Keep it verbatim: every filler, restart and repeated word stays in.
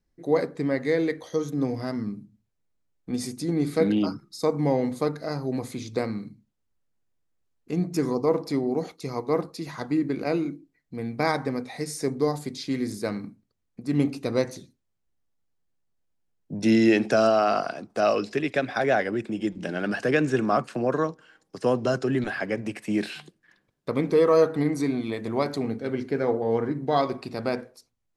وقت ما جالك حزن وهم، نسيتيني فجأة، مين؟ صدمة ومفاجأة ومفيش دم. انتي غدرتي ورحتي هجرتي حبيب القلب، من بعد ما تحس بضعف تشيل الذنب. دي من كتاباتي. دي انت انت قلت لي كام حاجة عجبتني جدا. انا محتاج انزل معاك في مرة وتقعد بقى تقول لي من الحاجات دي كتير. طب انت ايه رأيك ننزل دلوقتي ونتقابل كده واوريك بعض الكتابات؟